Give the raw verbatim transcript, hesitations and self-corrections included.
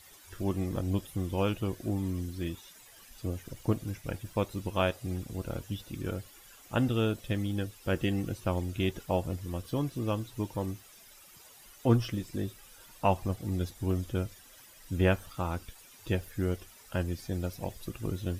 Methoden man nutzen sollte, um sich zum Beispiel auf Kundengespräche vorzubereiten oder wichtige andere Termine, bei denen es darum geht, auch Informationen zusammenzubekommen. Und schließlich auch noch um das berühmte Wer fragt, der führt, ein bisschen das aufzudröseln.